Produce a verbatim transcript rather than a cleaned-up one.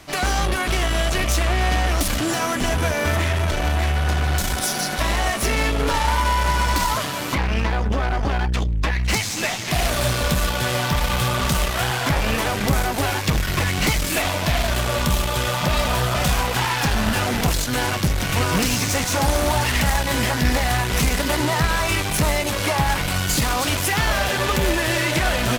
좋아하는 하나 그건 난 나일 테니까 차원이 다른 묻는 열고